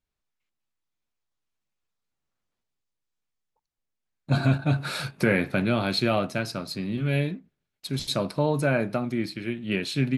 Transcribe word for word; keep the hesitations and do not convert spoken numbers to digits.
对，反正还是要加小心，因为就是小偷在当地其实也是利